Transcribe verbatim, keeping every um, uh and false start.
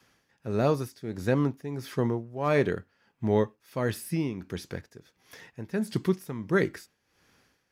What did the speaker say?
allows us to examine things from a wider, more far-seeing perspective, and tends to put some brakes